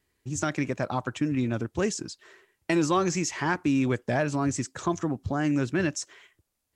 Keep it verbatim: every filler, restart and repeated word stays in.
He's not going to get that opportunity in other places. And as long as he's happy with that, as long as he's comfortable playing those minutes,